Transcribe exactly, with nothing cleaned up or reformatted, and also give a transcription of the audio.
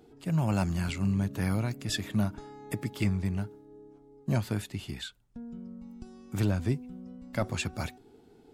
κι ενώ όλα μοιάζουν μετέωρα και συχνά επικίνδυνα, νιώθω ευτυχής. Δηλαδή, κάπως επαρκή.